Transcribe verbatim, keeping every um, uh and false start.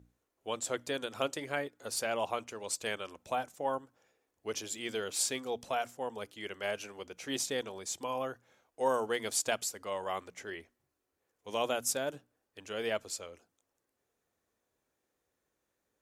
Once hooked in at hunting height, a saddle hunter will stand on a platform, which is either a single platform like you'd imagine with a tree stand, only smaller, or a ring of steps that go around the tree. With all that said, enjoy the episode.